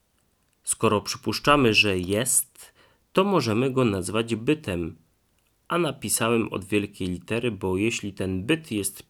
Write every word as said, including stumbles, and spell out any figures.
Skoro przypuszczamy, że jest, to możemy go nazwać bytem. A napisałem od wielkiej litery, bo jeśli ten byt jest